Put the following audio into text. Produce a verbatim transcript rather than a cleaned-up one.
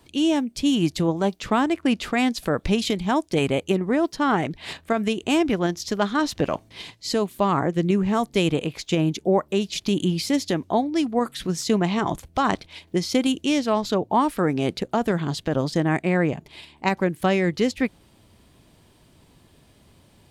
E M Ts to electronically transfer patient health data in real time from the ambulance to the hospital. So far, the new Health Data Exchange, or H D E system, only works with Summa Health, but the city is also offering it to other hospitals in our area. Akron Fire District